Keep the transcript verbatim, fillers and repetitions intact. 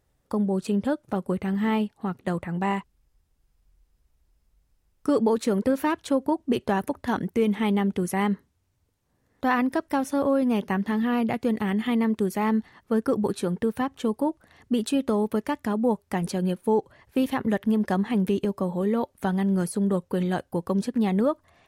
công bố chính thức vào cuối tháng hai hoặc đầu tháng ba. Cựu Bộ trưởng Tư pháp Cho Kuk bị tòa phúc thẩm tuyên hai năm tù giam. Tòa án cấp cao Seoul ngày tám tháng hai đã tuyên án hai năm tù giam với cựu Bộ trưởng Tư pháp Cho Kuk bị truy tố với các cáo buộc cản trở nghiệp vụ, vi phạm luật nghiêm cấm hành vi yêu cầu hối lộ và ngăn ngừa xung đột quyền lợi của công chức nhà nước,